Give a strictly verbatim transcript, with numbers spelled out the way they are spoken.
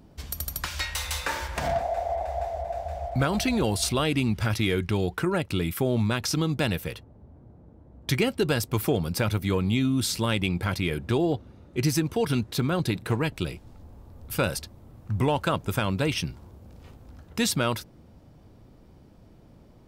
Mounting your sliding patio door correctly for maximum benefit. To get the best performance out of your new sliding patio door, it is important to mount it correctly. First, block up the foundation. Dismount